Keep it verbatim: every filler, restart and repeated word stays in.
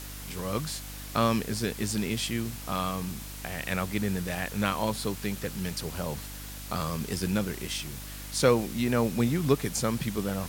drugs um, is, a, is an issue, um, and I'll get into that. And I also think that mental health um, is another issue. So, you know, when you look at some people that are